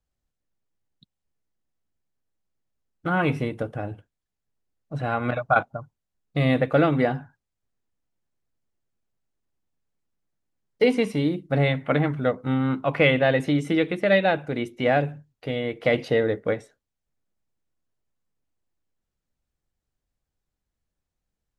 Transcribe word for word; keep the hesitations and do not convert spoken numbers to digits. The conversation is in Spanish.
Ay, sí, total. O sea, me lo pacto. Eh, de Colombia. Sí, sí, sí. Por por ejemplo, mm, ok, dale, sí, si yo quisiera ir a turistear, que, que hay chévere, pues.